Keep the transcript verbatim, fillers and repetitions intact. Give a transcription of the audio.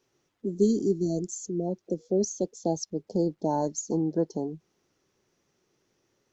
The events marked the first successful cave dives in Britain.